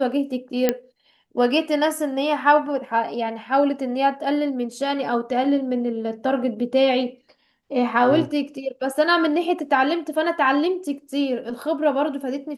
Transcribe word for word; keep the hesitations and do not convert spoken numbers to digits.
واجهت كتير. واجهت ناس ان هي حاولت يعني حاولت ان هي تقلل من شأني او تقلل من التارجت بتاعي. إيه، حاولت مم. كتير، بس انا من ناحية اتعلمت، فانا اتعلمت كتير. الخبرة برضو فادتني